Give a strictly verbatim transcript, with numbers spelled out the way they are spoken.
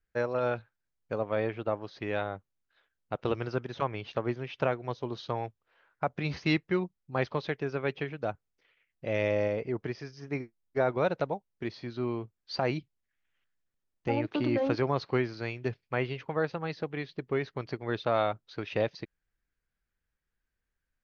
ela, ela vai ajudar você a, a pelo menos abrir sua mente. Talvez não te traga uma solução a princípio, mas com certeza vai te ajudar. É, eu preciso desligar agora, tá bom? Preciso sair. Não, Tenho tudo que bem. fazer umas coisas ainda. Mas a gente conversa mais sobre isso depois, quando você conversar com seu chefe.